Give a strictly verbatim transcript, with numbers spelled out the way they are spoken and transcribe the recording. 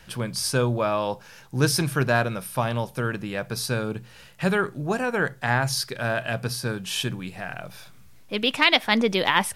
which went so well. Listen for that in the final third of the episode. Heather, what other Ask uh, episodes should we have? It'd be kind of fun to do Ask